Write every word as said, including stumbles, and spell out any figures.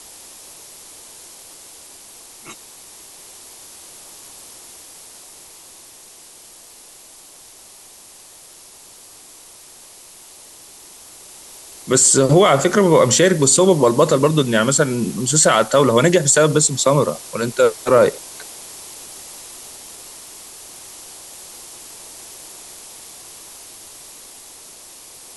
بس هو على فكره بيبقى مشارك، بس هو بيبقى البطل برضه، ان يعني مثلا مسلسل على الطاوله هو نجح بسبب باسم سمره، ولا انت إيه رايك؟